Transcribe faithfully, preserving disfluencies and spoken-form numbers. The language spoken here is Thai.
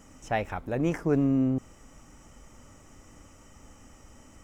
ใช่ครับแล้วนี่คุณ